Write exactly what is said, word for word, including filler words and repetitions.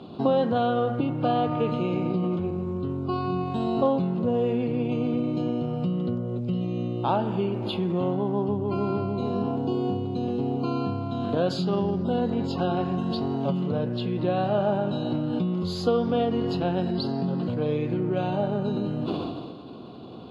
when I'll be back again. Oh babe, I hate to go. There's so many times I've let you down, so many times I've prayed around.